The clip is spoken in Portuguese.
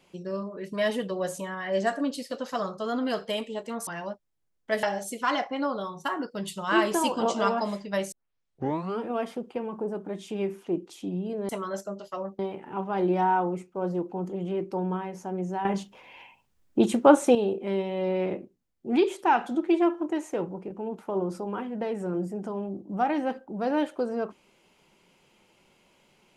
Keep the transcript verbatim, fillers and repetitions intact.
Isso me ajudou, assim, a, é exatamente isso que eu tô falando. Tô dando meu tempo, já tenho um com ela, pra já, se vale a pena ou não, sabe? Continuar, e se Então, eu, eu continuar, como acho, que vai ser? aham, eu acho que é uma coisa para te refletir, né? Semanas que eu não tô falando. Avaliar os prós e os contras de retomar essa amizade. E, tipo assim, é, listar tudo que já aconteceu, porque, como tu falou, são mais de dez anos, então várias, várias coisas já